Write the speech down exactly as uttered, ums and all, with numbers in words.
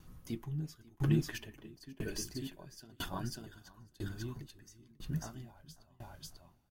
Die Bundesrepublik stellt den südöstlich äußeren Rand ihres kontinuierlich besiedlichen Areals dar.